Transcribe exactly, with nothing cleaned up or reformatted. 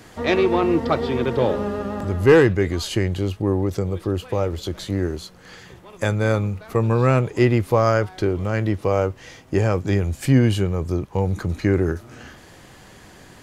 anyone touching it at all. The very biggest changes were within the first five or six years. And then from around eighty-five to ninety-five, you have the infusion of the home computer.